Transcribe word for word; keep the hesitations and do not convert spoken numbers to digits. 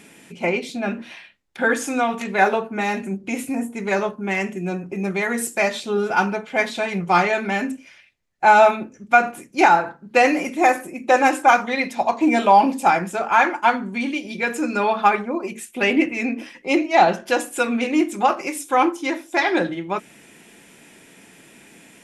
education and personal development and business development in a, in a very special under pressure environment. Um, but yeah, then it has, then I start really talking a long time. So I'm, I'm really eager to know how you explain it in, in, yeah, just some minutes. What is Frontier Family? What